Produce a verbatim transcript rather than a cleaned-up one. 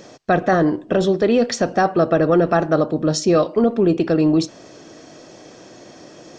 Per tant, resultaria acceptable per a bona part de la població una política lingüística